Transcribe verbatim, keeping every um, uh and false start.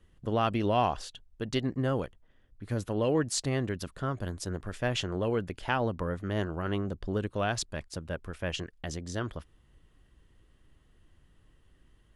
The lobby lost, but didn't know it, because the lowered standards of competence in the profession lowered the caliber of men running the political aspects of that profession as exemplified.